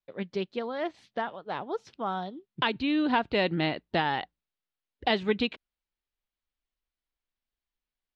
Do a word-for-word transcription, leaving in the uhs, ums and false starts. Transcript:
ridiculous. That was that was fun. I do have to admit that as ridiculous